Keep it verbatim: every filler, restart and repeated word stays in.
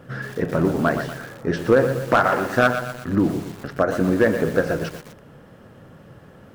e para Lugo máis. Isto é paralizar Lugo. Nos parece moi ben que empeza a descubrir